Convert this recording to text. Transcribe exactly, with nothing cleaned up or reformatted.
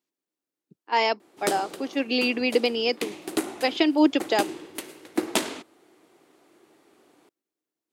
आया पड़ा, कुछ लीड वीड में नहीं है तू, क्वेश्चन पूछ चुपचाप।